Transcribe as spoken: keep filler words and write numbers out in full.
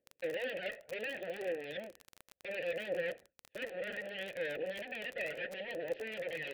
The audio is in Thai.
ถูกต้องครับในเรื่องของอาหารเป็นยังไงบ้างครับครับผมทำงานเอ่อในนั้นได้หรือเปล่าครับในเรื่องของเสื้ออะไร